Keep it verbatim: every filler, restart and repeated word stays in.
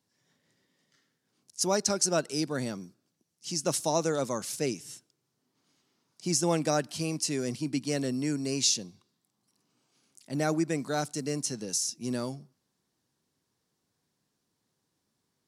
That's why he talks about Abraham. He's the father of our faith. He's the one God came to, and he began a new nation. And now we've been grafted into this, you know.